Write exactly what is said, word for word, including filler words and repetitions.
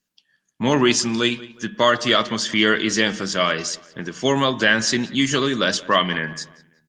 More recently, the party atmosphere is emphasized, and the formal dancing usually less prominent.